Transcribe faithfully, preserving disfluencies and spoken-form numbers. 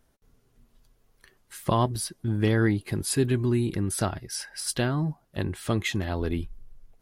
Fobs vary considerably in size, style, and functionality.